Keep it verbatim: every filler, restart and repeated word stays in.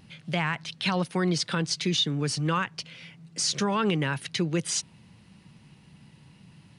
that California's Constitution was not strong enough to withstand